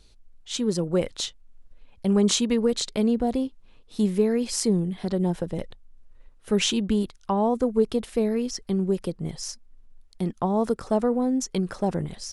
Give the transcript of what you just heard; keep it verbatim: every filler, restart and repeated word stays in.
She was a witch, and when she bewitched anybody, he very soon had enough of it, for she beat all the wicked fairies in wickedness, and all the clever ones in cleverness.